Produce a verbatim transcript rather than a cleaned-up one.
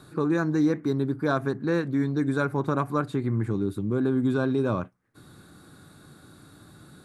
oluyor hem de yepyeni bir kıyafetle düğünde güzel fotoğraflar çekinmiş oluyorsun. Böyle bir güzelliği de var.